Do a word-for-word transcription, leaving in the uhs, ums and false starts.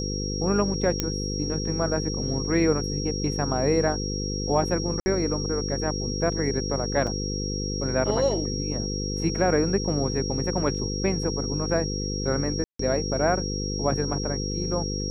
Uno de los muchachos, si no estoy mal, hace como un ruido, no sé si que pisa madera o hace algún ruido y el hombre lo que hace es apuntarle directo a la cara con el arma que Oh, tenía. Sí, claro, ahí donde como se comienza como el suspenso, porque uno sabe realmente si le va a disparar o va a ser más tranquilo.